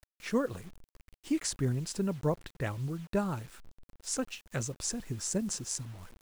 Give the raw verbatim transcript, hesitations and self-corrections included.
Shortly, he experienced an abrupt downward dive, such as upset his senses somewhat.